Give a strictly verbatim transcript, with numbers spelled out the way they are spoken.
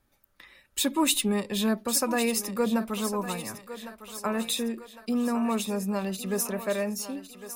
Przypuśćmy, że posada jest godna pożałowania, ale czy inną można znaleźć bez referencji?